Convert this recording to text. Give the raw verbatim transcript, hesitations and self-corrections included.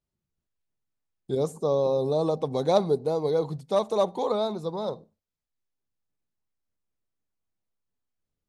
يا اسطى. لا لا، طب ما جامد ده، ما جامد. كنت بتعرف تلعب كوره يعني زمان؟